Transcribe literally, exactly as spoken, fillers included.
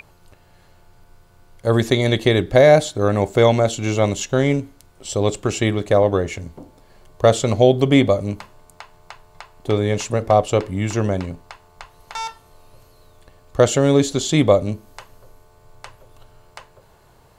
Everything indicated pass. There are no fail messages on the screen, so let's proceed with calibration. Press and hold the B button until the instrument pops up user menu. Press and release the C button